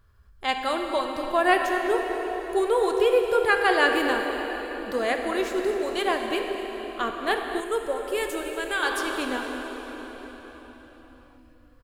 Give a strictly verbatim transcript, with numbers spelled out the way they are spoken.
Account বন্ধ করার জন্য কোনো অতিরিক্ত টাকা লাগে না। দয়া করে শুধু মনে রাখবেন আপনার কোনো বকেয়া জরিমানা আছে কিনা।